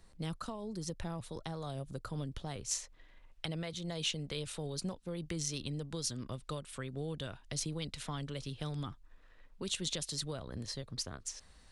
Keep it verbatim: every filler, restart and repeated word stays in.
Now, cold is a powerful ally of the commonplace, and imagination therefore was not very busy in the bosom of Godfrey Wardour as he went to find Letty Helmer, which was just as well in the circumstance.